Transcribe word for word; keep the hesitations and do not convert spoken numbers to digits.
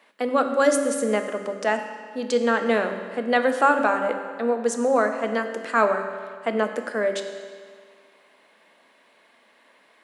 And what was this inevitable death? He did not know, had never thought about it, and what was more, had not the power, had not the courage.